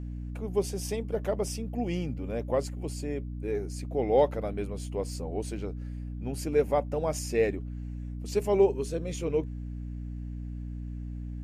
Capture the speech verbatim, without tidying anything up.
que você sempre acaba se incluindo, né? Quase que você é, se coloca na mesma situação, ou seja, não se levar tão a sério. Você falou, você mencionou